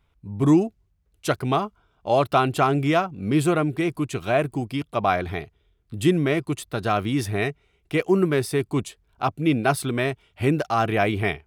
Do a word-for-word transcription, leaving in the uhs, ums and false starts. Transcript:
برو، چکما اور تانچانگیا میزورم کے کچھ غیر کوکی قبائل ہیں جن میں کچھ تجاویز ہیں کہ ان میں سے کچھ اپنی نسل میں ہند آریائی ہیں۔